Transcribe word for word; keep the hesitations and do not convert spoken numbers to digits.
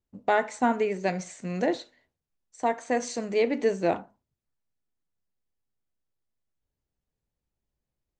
Belki sen de izlemişsindir. Succession diye bir dizi.